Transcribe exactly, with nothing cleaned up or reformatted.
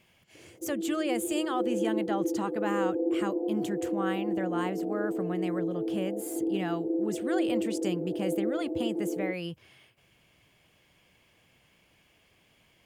So, Julia, seeing all these young adults talk about how intertwined their lives were from when they were little kids, you know, was really interesting because they really paint this very